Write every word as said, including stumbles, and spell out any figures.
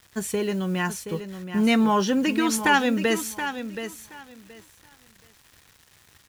населено място. Не можем да ги оставим без